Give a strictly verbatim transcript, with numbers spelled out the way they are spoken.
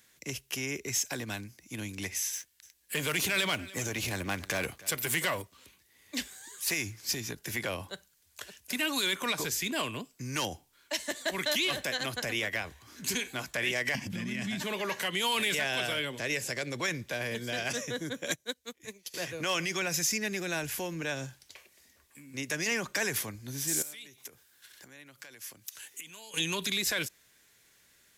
es que es alemán y no inglés. ¿Es de origen alemán? Es de origen alemán, claro. ¿Certificado? Sí, sí, certificado. ¿Tiene algo que ver con la asesina o no? No. ¿Por qué? No, está, no estaría acá. No estaría acá. Estaría, solo con los camiones, estaría, esas cosas, digamos. Estaría sacando cuentas en la... En la... Claro. No, ni con la asesina, ni con la alfombra. Ni también hay unos calefón. No sé si lo sí. han visto. También hay unos calefón. Y no, y no utiliza el...